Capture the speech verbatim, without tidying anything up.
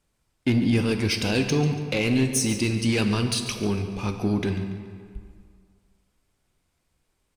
In ihrer Gestaltung ähnelt sie den Diamantthron-Pagoden.